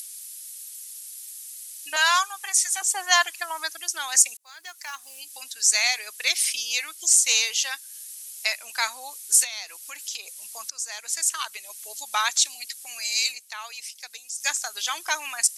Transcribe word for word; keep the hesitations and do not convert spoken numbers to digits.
Não, não precisa ser zero quilômetros, não. Assim, quando é o carro um ponto zero, eu prefiro que seja é, um carro zero. Por quê? um ponto zero, você sabe, né? O povo bate muito com ele e tal e fica bem desgastado. Já um carro mais